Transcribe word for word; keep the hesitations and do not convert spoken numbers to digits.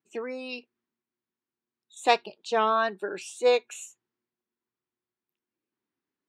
three, Second John verse six,